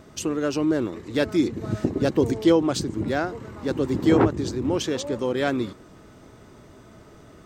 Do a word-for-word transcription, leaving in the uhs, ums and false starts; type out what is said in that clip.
των εργαζομένων. Γιατί? Για το δικαίωμα στη δουλειά, για το δικαίωμα της δημόσιας και δωρεάν υγείας.